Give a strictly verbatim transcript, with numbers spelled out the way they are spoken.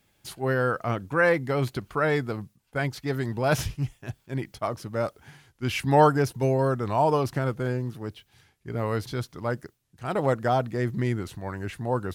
where uh, Greg goes to pray the Thanksgiving blessing, and he talks about the smorgasbord and all those kind of things, which, you know, is just like kind of what God gave me this morning, a smorgasbord.